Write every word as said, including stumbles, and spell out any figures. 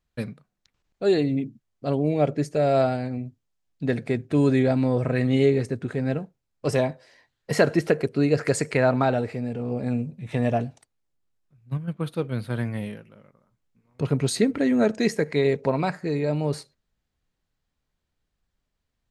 Prendo. Oye, ¿y algún artista del que tú, digamos, reniegues de tu género? O sea, ese artista que tú digas que hace quedar mal al género en, en general. No me he puesto a pensar en ello, la verdad. Por No. ejemplo, siempre hay un artista que, por más que, digamos,